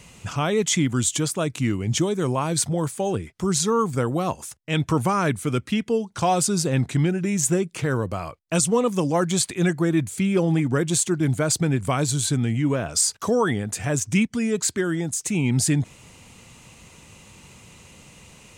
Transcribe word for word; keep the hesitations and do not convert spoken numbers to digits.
High achievers just like you enjoy their lives more fully, preserve their wealth, and provide for the people, causes, and communities they care about. As one of the largest integrated fee-only registered investment advisors in the U S, Corient has deeply experienced teams in